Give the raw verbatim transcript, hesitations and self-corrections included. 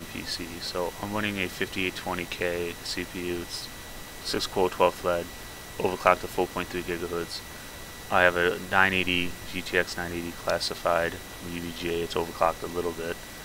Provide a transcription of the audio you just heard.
P C. So I'm running a fifty-eight twenty K C P U. It's six core, twelve thread, overclocked to four point three gigahertz. I have a nine eighty G T X nine eighty classified from U V G A. It's overclocked a little bit.